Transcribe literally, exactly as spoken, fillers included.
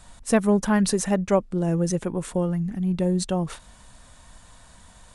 Several times his head dropped low as if it were falling, and he dozed off.